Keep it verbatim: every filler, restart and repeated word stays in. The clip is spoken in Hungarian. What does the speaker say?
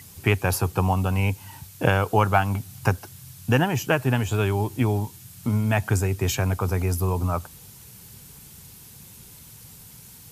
Péter szokta mondani, Orbán, tehát, de nem is, lehet, hogy nem is az a jó, jó megközelítése ennek az egész dolognak.